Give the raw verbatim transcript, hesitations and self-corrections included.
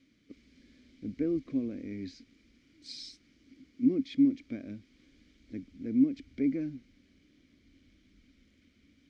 The build quality is much, much better. They're, they're much bigger.